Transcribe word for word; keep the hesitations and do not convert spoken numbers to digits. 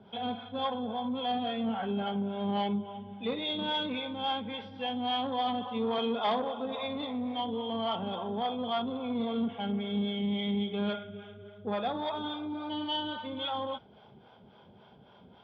أكثرهم لا يعلمون لله ما في السماوات والأرض إن الله هو الغني الحميد ولو أن ما في الأرض